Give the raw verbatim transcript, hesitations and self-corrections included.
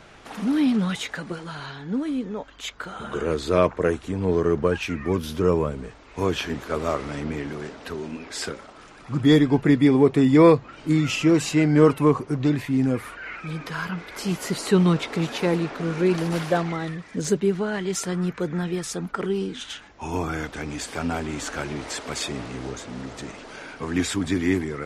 Ну и ночка была, ну и ночка. Гроза прокинула рыбачий бот с дровами. Очень коварно имели у этого мыса. К берегу прибил вот ее и еще семь мертвых дельфинов. Недаром птицы всю ночь кричали и кружили над домами. Забивались они под навесом крыш. О, это они стонали и искали спасения возле людей. В лесу деревья